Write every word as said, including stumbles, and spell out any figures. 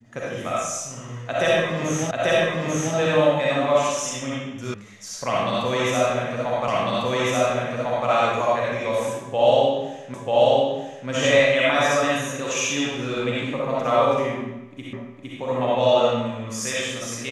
cativasse. Até porque, no fundo, até porque, no fundo eu, não, eu não gosto assim muito de... Pronto, não estou exatamente a comparar, não estou exatamente a comparar o qualquer liga ao futebol, futebol, mas é, é mais ou menos aquele estilo de uma equipa contra a outra e, e, e pôr uma bola no cesto, não sei o quê.